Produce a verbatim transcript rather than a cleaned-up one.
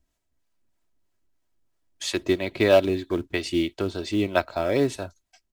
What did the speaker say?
Usted tiene que darles golpecitos así en la cabeza